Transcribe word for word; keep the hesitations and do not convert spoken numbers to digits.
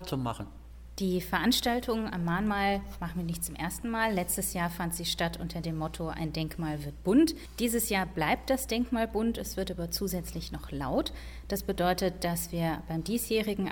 zu machen. Die Veranstaltung am Mahnmal machen wir nicht zum ersten Mal. Letztes Jahr fand sie statt unter dem Motto „Ein Denkmal wird bunt". Dieses Jahr bleibt das Denkmal bunt, es wird aber zusätzlich noch laut. Das bedeutet, dass wir beim diesjährigen